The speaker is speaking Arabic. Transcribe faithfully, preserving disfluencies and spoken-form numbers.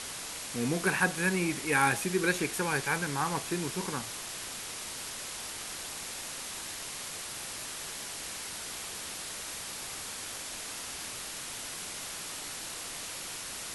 وممكن حد تاني يا سيدي بلاش يكسبه، هيتعادل معاه ماتشين وشكرا.